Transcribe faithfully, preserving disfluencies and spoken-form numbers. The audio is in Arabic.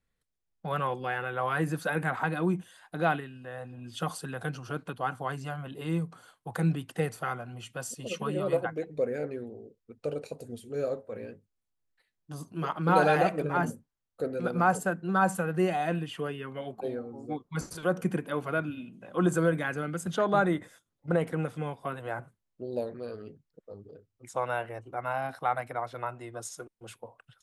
وانا والله يعني لو عايز أفس- ارجع لحاجه قوي، ارجع لل- للشخص اللي كانش مشتت وعارف هو عايز يعمل ايه، وكان بيجتهد فعلا مش بس أكيد شويه يعني الواحد ويرجع تاني. بيكبر يعني وبيضطر يتحط في مسؤولية أكبر يعني. بز- مع كنا لا مع نحمل مع هم. كنا لا مع نحمل. السد- مع السعوديه اقل شويه وم- أيوه بالظبط. ومسؤوليات كترت قوي، فده ال- قول لي زمان يرجع زمان، بس ان شاء الله يعني ربنا يكرمنا في موقع قادم يعني. اللهم آمين. اللهم آمين. خلصانه يا غالي، انا هخلع انا كده عشان عندي بس مشوار.